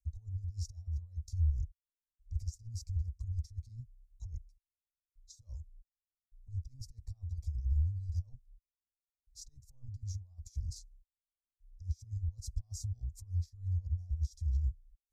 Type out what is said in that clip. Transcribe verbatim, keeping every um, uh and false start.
important it is to have the right teammate, because things can get pretty tricky quick. So, when things get complicated and you need help, State Farm gives you options. They show you what's possible for ensuring what matters to you.